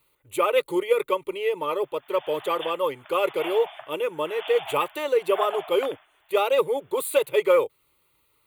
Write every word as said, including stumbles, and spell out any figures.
જ્યારે કુરિયર કંપનીએ મારો પત્ર પહોંચાડવાનો ઇનકાર કર્યો અને મને તે જાતે લઈ જવાનું કહ્યું ત્યારે હું ગુસ્સે થઈ ગયો.